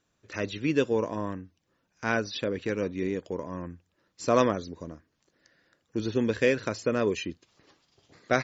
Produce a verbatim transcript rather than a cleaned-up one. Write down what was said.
تجوید قرآن از شبکه رادیویی قرآن سلام عرض میکنم. روزتون بخیر، خسته نباشید.